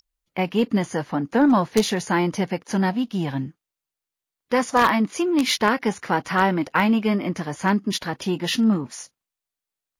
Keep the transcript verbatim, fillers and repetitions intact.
Ergebnisse von Thermo Fisher Scientific zu navigieren. Das war ein ziemlich starkes Quartal mit einigen interessanten strategischen Moves.